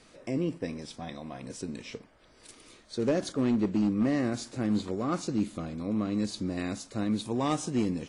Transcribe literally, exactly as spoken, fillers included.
anything is final minus initial. So that's going to be mass times velocity final minus mass times velocity initial.